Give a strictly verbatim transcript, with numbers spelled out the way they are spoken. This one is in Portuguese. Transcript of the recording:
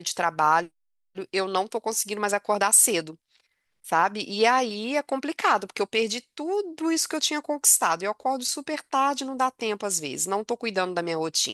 de trabalho, eu não tô conseguindo mais acordar cedo, sabe? E aí é complicado, porque eu perdi tudo isso que eu tinha conquistado. Eu acordo super tarde, não dá tempo às vezes, não tô cuidando da minha rotina.